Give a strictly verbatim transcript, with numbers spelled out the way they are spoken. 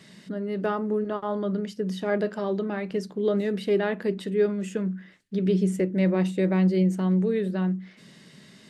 Hani ben bunu almadım, işte dışarıda kaldım, herkes kullanıyor, bir şeyler kaçırıyormuşum gibi hissetmeye başlıyor bence insan. Bu yüzden